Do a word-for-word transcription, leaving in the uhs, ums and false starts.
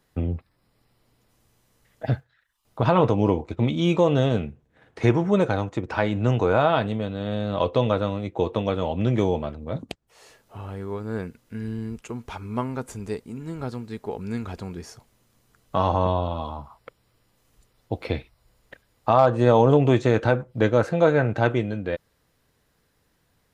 음, 그 하나만 더 물어볼게. 그럼 이거는 대부분의 가정집에 다 있는 거야? 아니면은 어떤 가정은 있고 어떤 가정은 없는 경우가 많은 거야? 아, 이거는 음, 좀 반반 같은데 있는 가정도 있고 없는 가정도 있어. 아, 오케이. 아, 이제 어느 정도 이제 답, 내가 생각하는 답이 있는데,